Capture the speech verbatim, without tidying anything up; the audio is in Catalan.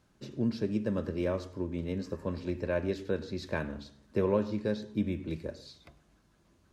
Un seguit de materials provinents de fonts literàries franciscanes, teològiques i bíbliques.